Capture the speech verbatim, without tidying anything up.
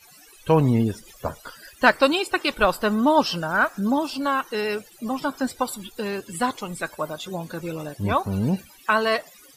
to nie jest tak. Tak, to nie jest takie proste. Można, można, y, można w ten sposób y, zacząć zakładać łąkę wieloletnią, mhm. ale